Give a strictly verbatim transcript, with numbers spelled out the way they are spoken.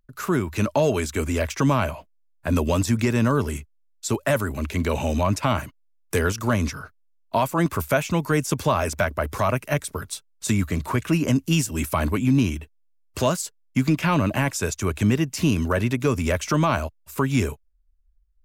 crew can always go the extra mile, and the ones who get in early so everyone can go home on time. There's Grainger, offering professional-grade supplies backed by product experts so you can quickly and easily find what you need. Plus, you can count on access to a committed team ready to go the extra mile for you.